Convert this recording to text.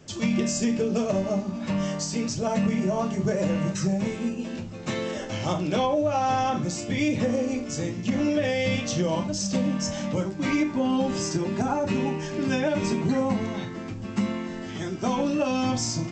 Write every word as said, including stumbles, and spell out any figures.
We get sick of love, seems like we argue every day. I know I misbehaved and you made your mistakes, but we both still got room left to grow. And though love's